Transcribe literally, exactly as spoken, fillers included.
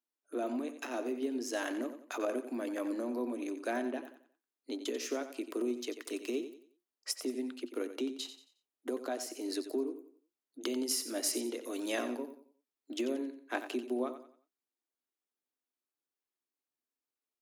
Bamwe aha b'ebyemizaano abarikumanywa munonga omuri Uganda ni Joshua Kiprui Cheptegei, Stephen Kiprotich, Dorcas Inzikuru, Dennis Masinde Onyango, John Akibwa,